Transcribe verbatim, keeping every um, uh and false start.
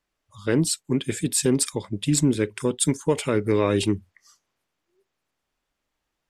Transparenz und Effizienz auch in diesem Sektor zum Vorteil gereichen.